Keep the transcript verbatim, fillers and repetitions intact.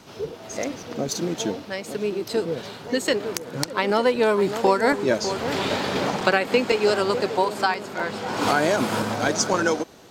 Okay. Nice to meet you. Nice to meet you too. Listen, I know that you're a reporter. Yes. But I think that you ought to look at both sides first. I am. I just want to know.